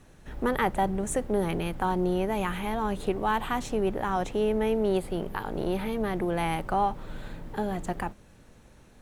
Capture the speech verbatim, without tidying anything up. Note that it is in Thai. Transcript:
มันอาจจะรู้สึกเหนื่อยในตอนนี้แต่อยากให้ลองคิดว่าถ้าชีวิตเราที่ไม่มีสิ่งเหล่านี้ให้มาดูแลก็เอออาจจะกลับ